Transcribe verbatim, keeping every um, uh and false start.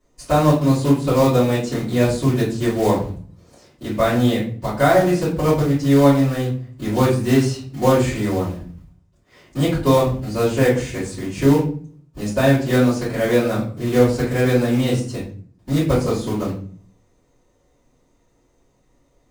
станут на суд с родом этим и осудят его, ибо они покаялись от проповеди Иониной, и вот здесь больше Ионы. Никто, зажегший свечу, не ставит ее на сокровенном, ее в сокровенном месте, ни под сосудом,